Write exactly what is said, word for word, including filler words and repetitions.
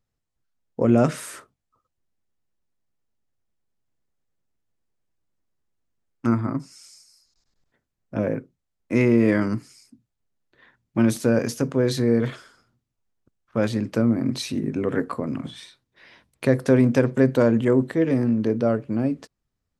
Olaf. Ajá. A ver. eh, bueno, esta, esta puede ser fácil también si lo reconoces. ¿Qué actor interpretó al Joker en The Dark Knight?